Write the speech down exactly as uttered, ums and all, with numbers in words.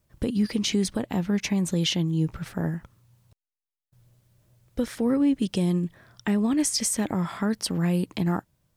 but you can choose whatever translation you prefer. Before we begin, I want us to set our hearts right and our